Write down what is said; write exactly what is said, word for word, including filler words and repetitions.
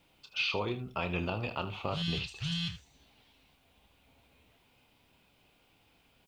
Scheuen eine lange Anfahrt nicht.